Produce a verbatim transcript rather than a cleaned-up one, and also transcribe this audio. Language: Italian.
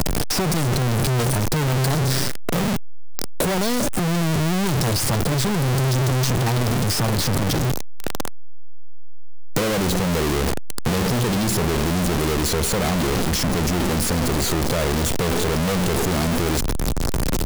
attento che a te qual è una testa, quali sono le cose principali di fare il suo progetto? Provo a rispondere io. Dal punto di vista dell'utilizzo delle risorse radio, il cinque G consente di sfruttare uno spettro molto più ampio rispetto